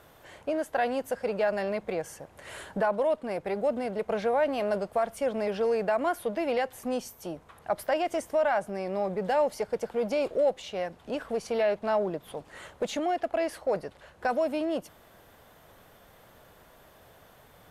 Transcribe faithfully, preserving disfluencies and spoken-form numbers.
и на страницах региональной прессы. Добротные, пригодные для проживания многоквартирные жилые дома суды велят снести. Обстоятельства разные, но беда у всех этих людей общая. Их выселяют на улицу. Почему это происходит? Кого винить?